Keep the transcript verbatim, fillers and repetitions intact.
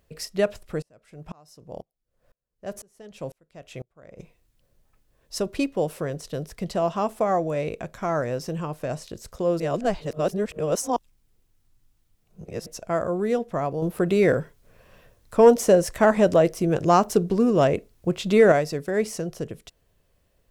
makes depth perception possible. That's essential for catching prey. So people, for instance, can tell how far away a car is and how fast it's closing. It's a real problem for deer. Cohen says car headlights emit lots of blue light, which deer eyes are very sensitive to.